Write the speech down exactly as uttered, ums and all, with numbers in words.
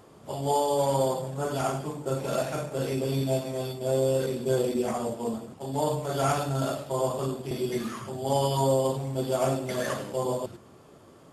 اللهم اجعل حبك أحب إلينا من الماء البارد على الظمأ. اللهم اجعلنا أكثر خلق إليك. اللهم اجعلنا أكثر